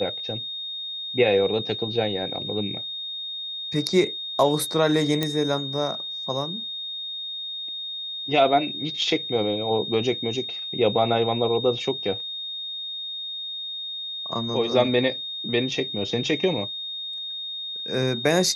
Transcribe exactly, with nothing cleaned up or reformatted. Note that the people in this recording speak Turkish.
yakacaksın. Bir ay orada takılacaksın yani, anladın mı? Peki Avustralya, Yeni Zelanda falan? Ya ben hiç çekmiyor beni o böcek möcek, yabani hayvanlar orada da çok ya. O yüzden Anladım. beni beni çekmiyor. Seni çekiyor mu? Ee, ben